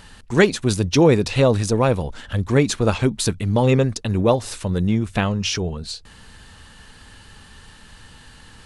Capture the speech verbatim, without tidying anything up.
Great was the joy that hailed his arrival, and great were the hopes of emolument and wealth from the new-found shores.